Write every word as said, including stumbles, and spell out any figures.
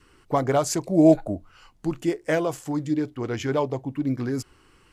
com a Grácia Cuoco, porque ela foi diretora-geral da cultura inglesa